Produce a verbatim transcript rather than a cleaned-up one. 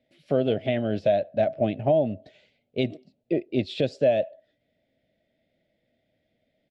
further hammers that that point home. It, it it's just that